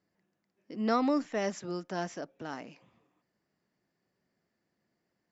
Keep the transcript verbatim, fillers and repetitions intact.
Normal fares will thus apply.